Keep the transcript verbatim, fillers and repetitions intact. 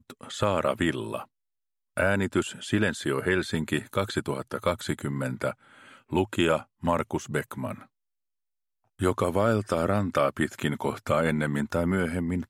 Saara Villa. Äänitys Silensio Helsinki kaksituhattakaksikymmentä. Lukija Markus Beckman. Joka vaeltaa rantaa pitkin kohtaa ennemmin tai myöhemmin